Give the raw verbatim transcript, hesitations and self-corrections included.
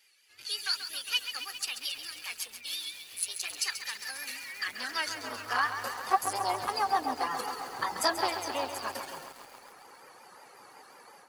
Hy vọng quý khách có một trải nghiệm hơn cả chuyến đi. Xin trân trọng cảm ơn. 안녕하십니까? 탑승을 환영합니다. 안전벨트를 착용.